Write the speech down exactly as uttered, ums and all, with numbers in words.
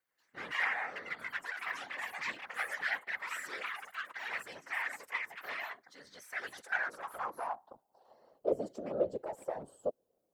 Existe uma medicação